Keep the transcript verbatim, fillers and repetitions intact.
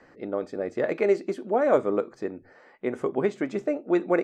in nineteen eighty-eight. Again, is, is way overlooked in, in football history. Do you think with, when it